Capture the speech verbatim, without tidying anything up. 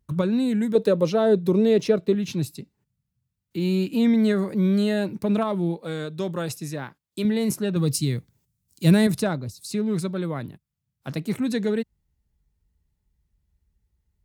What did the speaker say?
Больные любят и обожают дурные черты личности. И им не, не по нраву э, добрая стезя. Им лень следовать ею. И она им в тягость, в силу их заболевания. О таких людях говорить